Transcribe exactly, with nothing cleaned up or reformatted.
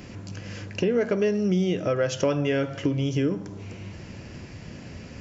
can you recommend me a restaurant near Clunny Hill